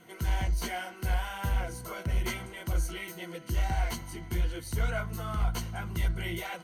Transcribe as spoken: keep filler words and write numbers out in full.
Иначе нас подари мне последними для тебе же все равно, а мне приятно.